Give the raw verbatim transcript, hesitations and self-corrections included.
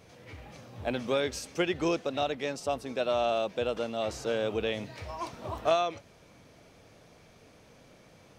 And it works pretty good, but not against something that are better than us uh, with aim. Um,